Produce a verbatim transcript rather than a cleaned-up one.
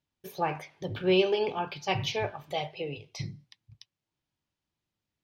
reflect the prevailing architecture of that period.